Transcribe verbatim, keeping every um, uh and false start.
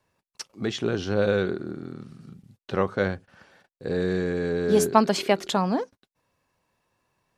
Myślę, że trochę... Yy... Jest pan doświadczony?